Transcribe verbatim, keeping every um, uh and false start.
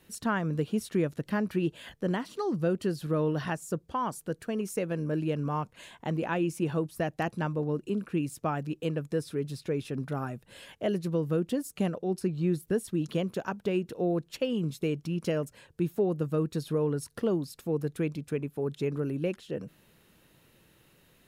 This time in the history of the country, the national voters' roll has surpassed the twenty-seven million mark, and the I E C hopes that that number will increase by the end of this registration drive. Eligible voters can also use this weekend to update or change their details before the voters' roll is closed for the twenty twenty-four general election.